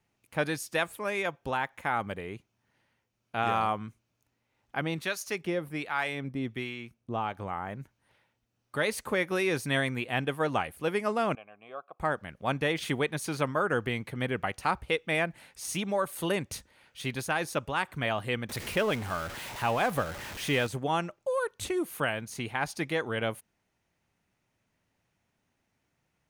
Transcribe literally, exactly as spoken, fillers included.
because it's definitely a black comedy. Um, yeah. I mean, just to give the IMDb logline, Grace Quigley is nearing the end of her life, living alone in her New York apartment. One day, she witnesses a murder being committed by top hitman Seymour Flint. She decides to blackmail him into killing her. However, she has one or two friends he has to get rid of.